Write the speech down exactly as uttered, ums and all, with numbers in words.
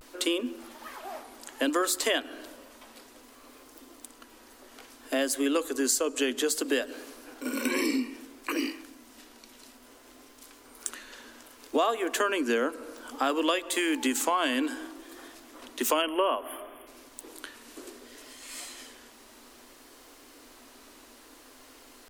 and verse ten. As we look at this subject just a bit. While you're turning there, I would like to define define love.